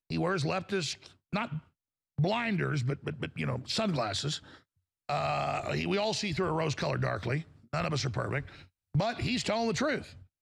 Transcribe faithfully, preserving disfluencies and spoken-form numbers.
He wears leftist, not blinders, but, but, but you know, sunglasses. Uh, he, we all see through a rose color darkly. None of us are perfect. But he's telling the truth.